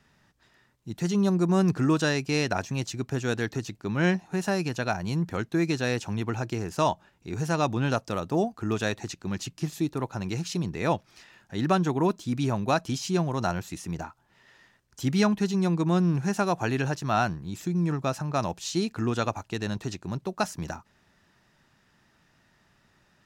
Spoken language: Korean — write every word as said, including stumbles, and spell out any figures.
이 퇴직연금은 근로자에게 나중에 지급해줘야 될 퇴직금을 회사의 계좌가 아닌 별도의 계좌에 적립을 하게 해서 회사가 문을 닫더라도 근로자의 퇴직금을 지킬 수 있도록 하는 게 핵심인데요. 일반적으로 디비형과 디씨형으로 나눌 수 있습니다. 디비형 퇴직연금은 회사가 관리를 하지만 이 수익률과 상관없이 근로자가 받게 되는 퇴직금은 똑같습니다.